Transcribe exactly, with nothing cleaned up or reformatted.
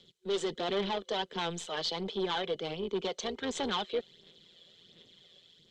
Visit BetterHelp.com slash NPR today to get ten percent off your